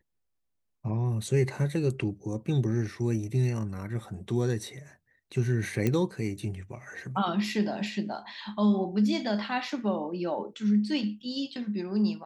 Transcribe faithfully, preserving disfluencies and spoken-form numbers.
哦，所以他这个赌博并不是说一定要拿着很多的钱，就是谁都可以进去玩儿，是吗？嗯，是的，是的，呃，我不记得它是否有就是最低，就是比如你